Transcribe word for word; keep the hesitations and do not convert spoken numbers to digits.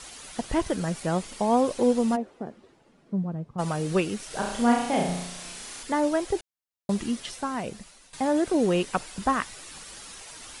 I patted myself all over my front, from what I call my waist up to my head, and I went around each side and a little way up the back.